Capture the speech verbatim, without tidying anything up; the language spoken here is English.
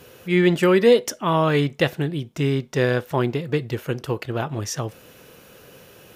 You enjoyed it? I definitely did uh, find it a bit different talking about myself.